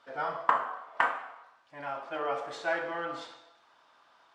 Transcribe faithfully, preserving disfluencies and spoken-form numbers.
They're done. And I'll clear off the sideburns.